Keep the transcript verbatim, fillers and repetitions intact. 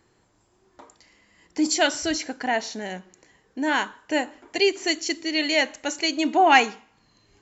ты че сучка крашеная на т тридцать четыре лет последний бой